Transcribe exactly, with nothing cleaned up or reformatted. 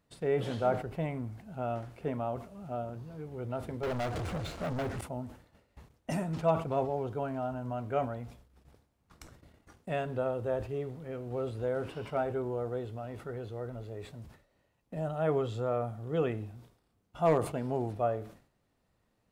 stage, and Doctor King uh, came out uh, with nothing but a microphone, a microphone and talked about what was going on in Montgomery, and uh, that he was there to try to uh, raise money for his organization. And I was uh, really powerfully moved by